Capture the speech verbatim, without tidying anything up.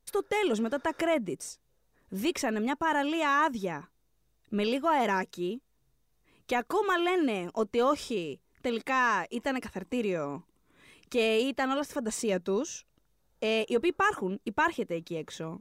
Στο τέλος, μετά τα credits, δείξανε μια παραλία άδεια με λίγο αεράκι και ακόμα λένε ότι όχι, τελικά ήταν καθαρτήριο και ήταν όλα στη φαντασία τους, ε, οι οποίοι υπάρχουν, υπάρχετε εκεί έξω.